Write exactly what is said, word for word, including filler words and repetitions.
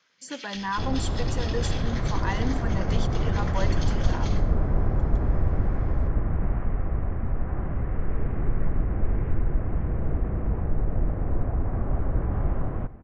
Bei Nahrungsspezialisten vor allem von der Dichte ihrer Beutetiere ab.